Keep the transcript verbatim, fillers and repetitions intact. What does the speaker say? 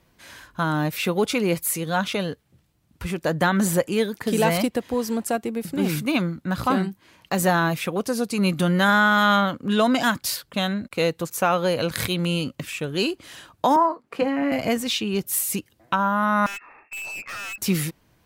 האפשרות של יצירה של פשוט אדם זעיר כזה. קילפתי תפוז, מצאתי בפנים. בפנים, נכון. כן. אז האפשרות הזאת היא נידונה לא מעט, כן? כתוצר אלכימי אפשרי, או כאיזושהי יציאה טבעית.